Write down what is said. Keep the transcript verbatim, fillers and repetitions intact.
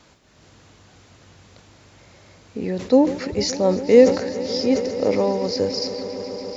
ютуб исламбек хит роузес